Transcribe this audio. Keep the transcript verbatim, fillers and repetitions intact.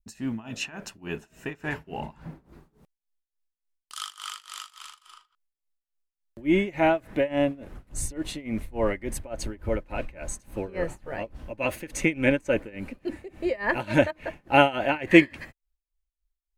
to my chat with Feifei Hua. We have been searching for a good spot to record a podcast for yes, right. uh, about fifteen minutes, I think. yeah. uh, uh, I think